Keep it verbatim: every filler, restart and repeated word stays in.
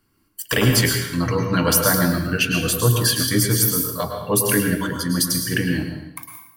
В-третьих, народное восстание на Ближнем Востоке свидетельствует об острой необходимости перемен.